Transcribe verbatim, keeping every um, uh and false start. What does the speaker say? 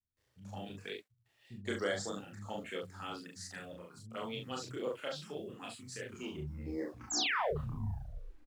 commentary. Good wrestling and commentary of Taz and Excalibur was brilliant. Must have put up Chris Cole in last week's episode.